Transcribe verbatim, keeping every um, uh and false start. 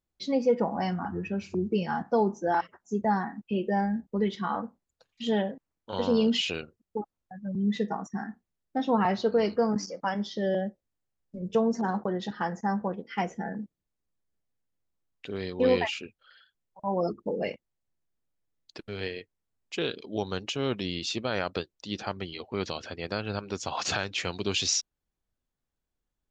是那些种类嘛，比如说薯饼啊、豆子啊、鸡蛋、培根、火腿肠，就是就是嗯，英式是，那种英式早餐。但是我还是会嗯更喜欢吃嗯中餐或者是韩餐或者泰餐，对，因为我感觉我也是。符合我的口味。对，这我们这里西班牙本地他们也会有早餐店，但是他们的早餐全部都是西